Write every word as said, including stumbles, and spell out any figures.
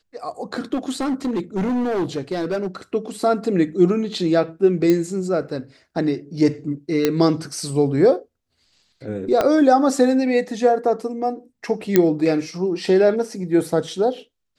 Ya o kırk dokuz santimlik ürün ne olacak? Yani ben o kırk dokuz santimlik ürün için yaktığım benzin zaten hani yet, e, mantıksız oluyor. Ya Evet. öyle ama senin de bir e-ticarete atılman çok iyi oldu. Yani şu şeyler nasıl gidiyor, saçlar?